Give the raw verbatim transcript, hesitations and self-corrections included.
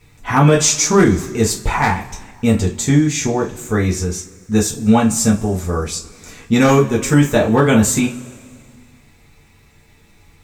How much truth is packed into two short phrases, this one simple verse. You know, the truth that we're going to see